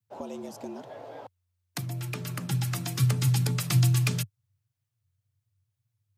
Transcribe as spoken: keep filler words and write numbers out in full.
बोलेंगे इसके अंदर।